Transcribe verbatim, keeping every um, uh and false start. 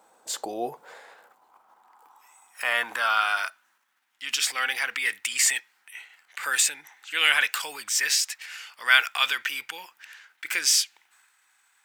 school. And uh, you're just learning how to be a decent person. You learn how to coexist around other people. Because